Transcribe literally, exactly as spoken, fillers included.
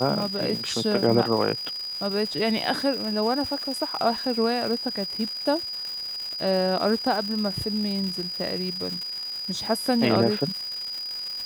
ما مش بقتش متجهة ما, للروايات. ما بقتش يعني اخر، لو انا فاكره صح، اخر روايه قريتها كانت هيبتا. آه، قريتها قبل ما الفيلم ينزل تقريبا. مش حاسه اني ايه قريت. نافذ؟